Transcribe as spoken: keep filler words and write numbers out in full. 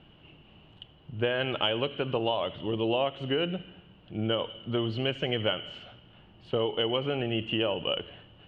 Then I looked at the logs. Were the logs good? No, there was missing events. So it wasn't an E T L bug.